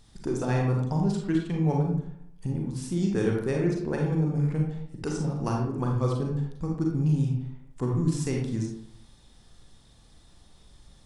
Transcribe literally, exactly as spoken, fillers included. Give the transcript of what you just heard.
because I am an honest Christian woman, and you will see that if there is blame in the matter, it does not lie with my husband, but with me, for whose sake he is